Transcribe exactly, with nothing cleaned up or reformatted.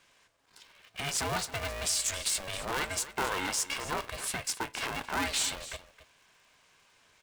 It has always been a mystery to me why this bias cannot be fixed by calibration.